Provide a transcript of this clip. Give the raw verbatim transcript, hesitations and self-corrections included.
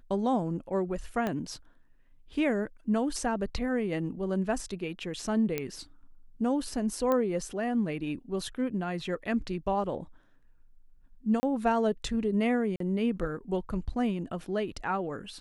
alone or with friends. Here, no Sabbatarian will investigate your Sundays. No censorious landlady will scrutinize your empty bottle. No valetudinarian neighbor will complain of late hours.